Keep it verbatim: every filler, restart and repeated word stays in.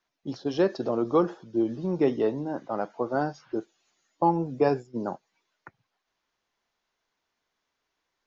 Il se jette dans le golfe de Lingayen dans la province de Pangasinan.